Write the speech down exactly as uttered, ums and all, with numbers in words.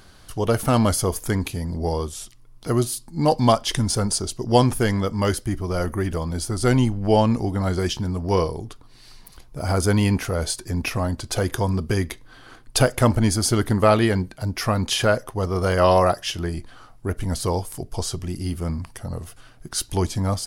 What I found myself thinking was there was not much consensus, but one thing that most people there agreed on is there's only one organisation in the world that has any interest in trying to take on the big tech companies of Silicon Valley and, and try and check whether they are actually ripping us off or possibly even kind of exploiting us.